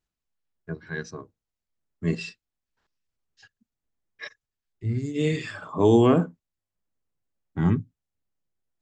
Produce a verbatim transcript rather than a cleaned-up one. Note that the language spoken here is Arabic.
كان حاجة صعبة. ماشي. ايه هو؟ تمام.